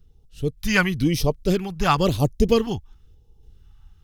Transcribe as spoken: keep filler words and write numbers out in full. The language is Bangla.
সত্যিই আমি দুই সপ্তাহের মধ্যে আবার হাঁটতে পারব?